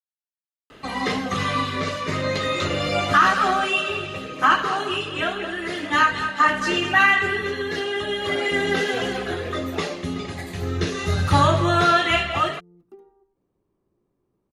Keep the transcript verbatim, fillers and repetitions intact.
아고이 아고이 여름아 하지 마루 거버레